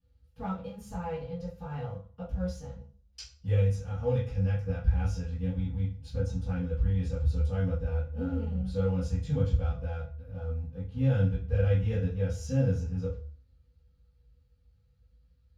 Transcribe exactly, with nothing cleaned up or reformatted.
from inside and defile a person. Yeah, it's, I want to connect that passage. Again, we, we spent some time in the previous episode talking about that, um, mm. so I don't want to say too much about that um, again, but that idea that, yes, sin is, is a